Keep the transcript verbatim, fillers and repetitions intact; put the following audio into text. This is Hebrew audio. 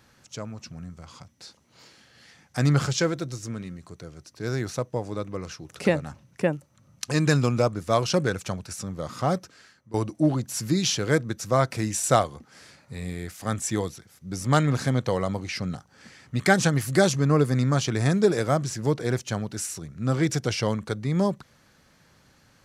תשע מאות שמונים ואחת. אני מחשבת את הזמנים, היא כותבת. היא עושה פה עבודת בלשות. כן, כוונה. כן. הנדל נולדה בוורשה ב-אלף תשע מאות עשרים ואחת, בעוד אורי צבי שרת בצבא הקיסר, פרנץ יוזף, בזמן מלחמת העולם הראשונה. מכאן שהמפגש בינו לבין אמה של הנדל אירע בסביבות אלף תשע מאות עשרים. נריץ את השעון קדימה.